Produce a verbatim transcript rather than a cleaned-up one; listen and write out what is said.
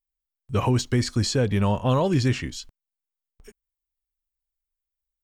the host basically said, you know, on all these issues,